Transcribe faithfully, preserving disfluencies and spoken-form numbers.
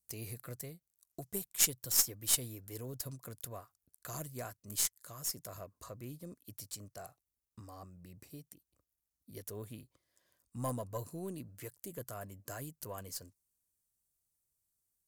तेः कृते उपेक्षितस्य विषये विरोधं कृत्वा कार्यात् निष्कासितः भवेयम् इति चिन्ता मां बिभेति, यतो हि मम बहूनि व्यक्तिगतानि दायित्वानि सन्ति।